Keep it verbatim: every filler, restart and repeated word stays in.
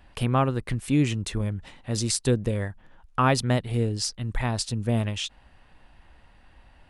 came out of the confusion to him as he stood there. Eyes met his and passed and vanished.